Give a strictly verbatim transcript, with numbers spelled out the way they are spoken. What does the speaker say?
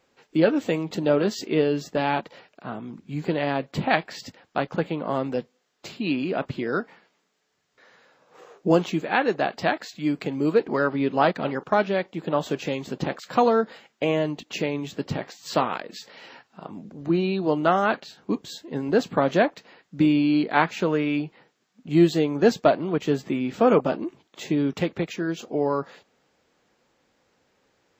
The other thing to notice is that um, you can add text by clicking on the T up here. Once you've added that text, you can move it wherever you'd like on your project. You can also change the text color and change the text size. Um, we will not, oops, in this project, be actually using this button, which is the photo button, to take pictures or